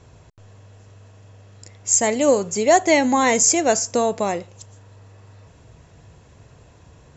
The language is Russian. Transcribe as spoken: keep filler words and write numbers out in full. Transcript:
салют девятое мая севастополь